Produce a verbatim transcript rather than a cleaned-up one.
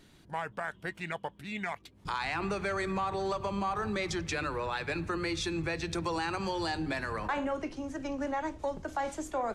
My back picking up a peanut. I am the very model of a modern Major General. I've information, vegetable, animal, and mineral. I know the kings of England, and I fought the fights historical.